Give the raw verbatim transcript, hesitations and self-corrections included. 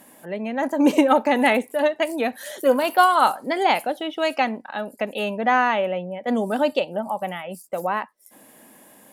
อะไรเงี้ย น่าจะ มี Organizer ตั้งเยอะ หรือไม่ก็นั่นแหละ ก็ช่วย ๆ กัน เอา กันเองก็ได้ อะไรเงี้ย แต่หนูไม่ค่อยเก่งเรื่อง Organize แต่ว่า